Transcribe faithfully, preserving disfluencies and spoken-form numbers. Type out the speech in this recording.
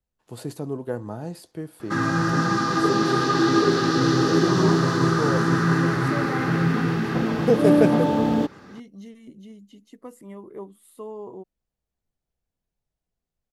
Você está no lugar mais perfeito. De, de, de, de tipo assim, eu, eu sou